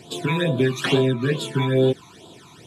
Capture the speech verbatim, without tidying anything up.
bitch, bitch, bitch, bitch.